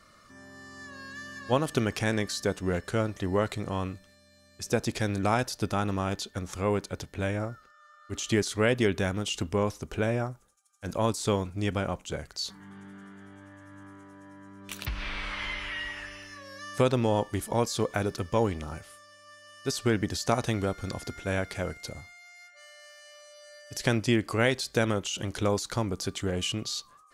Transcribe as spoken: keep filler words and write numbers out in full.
One of the mechanics that we are currently working on is that you can light the dynamite and throw it at the player, which deals radial damage to both the player and also nearby objects. Furthermore, we've also added a Bowie knife. This will be the starting weapon of the player character. It can deal great damage in close combat situations